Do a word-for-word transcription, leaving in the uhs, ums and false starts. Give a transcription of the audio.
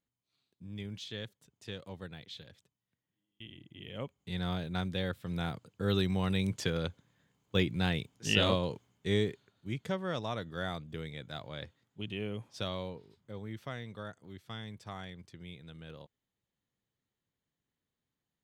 noon shift to overnight shift. Yep. You know, and I'm there from that early morning to late night. So yep. it we cover a lot of ground doing it that way. We do. So and we find gra- we find time to meet in the middle.